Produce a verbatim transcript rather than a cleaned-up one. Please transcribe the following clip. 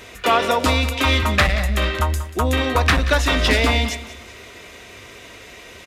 'Cause a wicked man, ooh, what took us in chains.